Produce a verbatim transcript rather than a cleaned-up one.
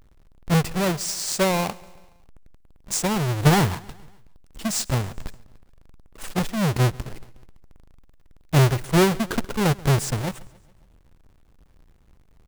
until I saw, saw that. He stopped, flushing deeply, and before he could collect himself,